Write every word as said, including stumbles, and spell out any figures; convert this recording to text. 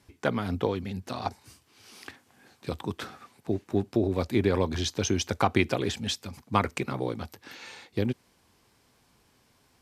kehittämään toimintaa. Jotkut puhuvat ideologisista syistä kapitalismista, markkinavoimat. Ja nyt